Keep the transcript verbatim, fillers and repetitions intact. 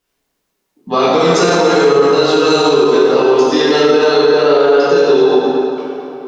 Bakoitzak bere nortasuna du eta guztien artean elkar aberasten dugu.